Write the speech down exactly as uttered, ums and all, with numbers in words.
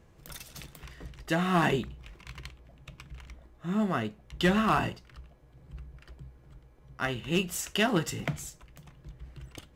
Die! Oh my god! I hate skeletons!